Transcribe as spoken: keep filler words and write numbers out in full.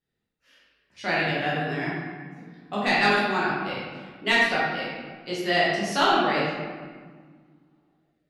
Try to get that in there. Okay, that was one update. Next update is that to celebrate